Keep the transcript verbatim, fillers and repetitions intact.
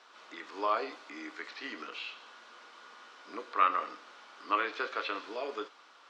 i vllai i viktimës nuk pranon. Në realitet ka qenë vllau dhe